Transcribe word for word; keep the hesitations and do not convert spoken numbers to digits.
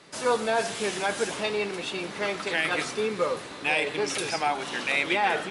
Six-year-old when I was a kid, and I put a penny in the machine, cranked it, and got a steamboat. Now you can this come is, out with your name. Yeah.